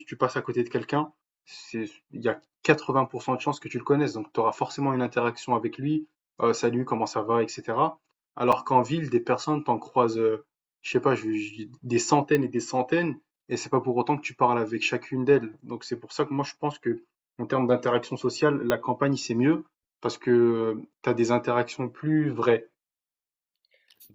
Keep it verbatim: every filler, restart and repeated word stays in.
si tu passes à côté de quelqu'un, c'est, il y a quatre-vingts pour cent de chances que tu le connaisses. Donc, tu auras forcément une interaction avec lui. Euh, salut, comment ça va, et cetera. Alors qu'en ville, des personnes, t'en croises, euh, je sais pas, je, je- des centaines et des centaines, et c'est pas pour autant que tu parles avec chacune d'elles. Donc, c'est pour ça que moi, je pense que en termes d'interaction sociale, la campagne, c'est mieux parce que tu as des interactions plus vraies.